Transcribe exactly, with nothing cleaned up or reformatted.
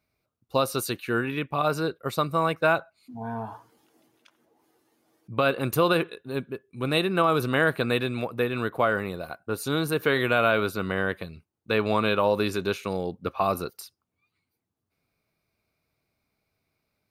plus a security deposit or something like that. Wow. But until they, when they didn't know I was American, they didn't they didn't require any of that. But as soon as they figured out I was an American, they wanted all these additional deposits.